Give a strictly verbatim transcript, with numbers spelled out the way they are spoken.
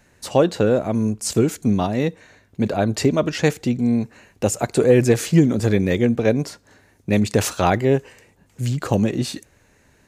heute am zwölften Mai mit einem Thema beschäftigen, das aktuell sehr vielen unter den Nägeln brennt, nämlich der Frage, wie komme ich